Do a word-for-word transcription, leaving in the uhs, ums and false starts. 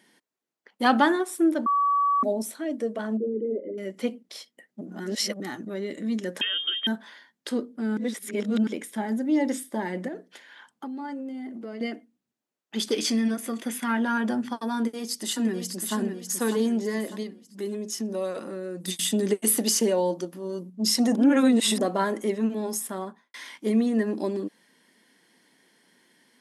Ya, ben aslında olsaydı ben, böyle, eee, tek yani, böyle, villa tarzı tu tarzı bir yer isterdim ama, hani, böyle, işte, içini nasıl tasarlardım falan diye hiç düşünmemiştim. Sen söyleyince bir benim için, böyle, eee, düşünülesi bir şey oldu bu. Şimdi ben evim olsa eminim onun